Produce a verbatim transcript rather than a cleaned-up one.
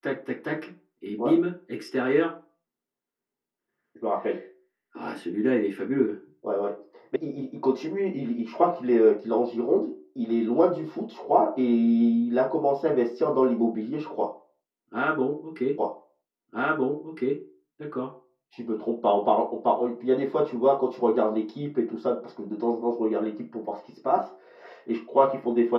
tac, tac, tac, et Ouais, bim, extérieur. je me rappelle. Ah, celui-là, il est fabuleux. Ouais, ouais. Mais il, il- il continue, il, il- je crois qu'il est, euh, qu'il est en Gironde, il est loin du foot, je crois, et il a commencé à investir dans l'immobilier, je crois. Ah bon, ok. Je crois. Ah bon, ok. D'accord. Si je me trompe pas, on parle, on parle, il y a des fois, tu vois, quand tu regardes l'équipe et tout ça, parce que de temps en temps, je regarde l'équipe pour voir ce qui se passe, et je crois qu'ils font des fois